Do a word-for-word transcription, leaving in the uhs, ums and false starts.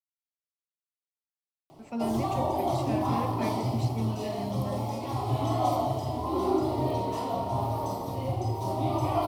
Falan diye çok kötü şarkıları kaydetmişliğim üzerinde.